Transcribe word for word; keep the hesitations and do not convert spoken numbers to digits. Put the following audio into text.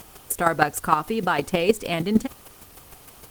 Starbucks coffee by taste and intent.